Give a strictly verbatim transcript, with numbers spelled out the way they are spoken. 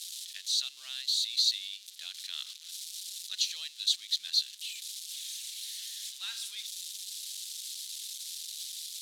at sunrise c c dot com. Let's join this week's message. Well, last week...